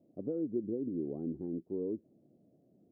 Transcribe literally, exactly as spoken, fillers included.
A very good day to you. I'm Hank Rose.